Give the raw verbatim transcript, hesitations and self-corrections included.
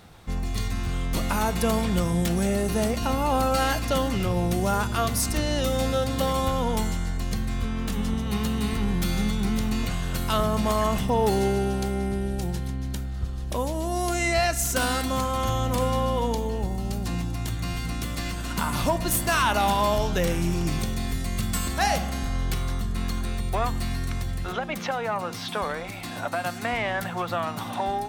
Well, I don't know where they are, I don't know why I'm still alone. Mm-hmm. I'm on hold. Oh yes, I'm on hold. I hope it's not all day. Hey! Well, let me tell y'all a story about a man who was on hold